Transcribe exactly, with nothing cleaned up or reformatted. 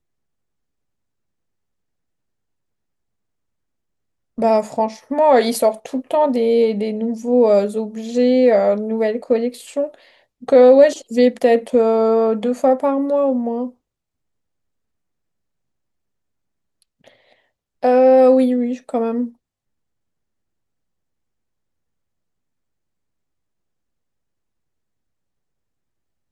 Bah franchement, ils sortent tout le temps des, des nouveaux euh, objets, euh, nouvelles collections. Donc euh, ouais, j'y vais peut-être euh, deux fois par mois au moins. Euh, oui, oui, quand même.